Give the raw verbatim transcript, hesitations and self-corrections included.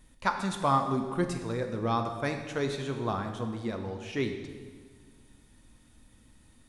Captain Spark looked critically at the rather faint traces of lines on the yellow sheet.